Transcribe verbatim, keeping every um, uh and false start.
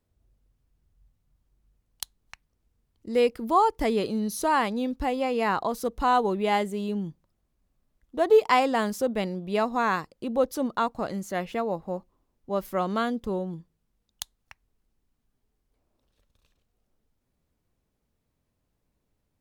Lake Volta yɛ nsu a nyimpa yɛe a ɔso paa wɔ wiadze yi mu. Dodi Island nso bɛn bea hɔ a ibotum akɔ nsrahwɛ wɔ hɔ wɔ Frɔmantɔm mu.